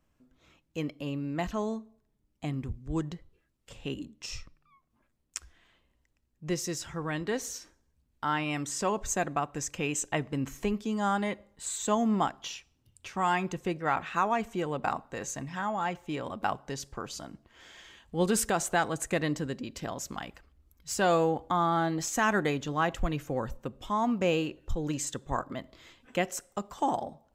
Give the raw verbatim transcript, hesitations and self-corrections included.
in a metal and wood cage. This is horrendous. I am so upset about this case. I've been thinking on it so much, trying to figure out how I feel about this and how I feel about this person. We'll discuss that. Let's get into the details, Mike. So on Saturday, July twenty-fourth, the Palm Bay Police Department gets a call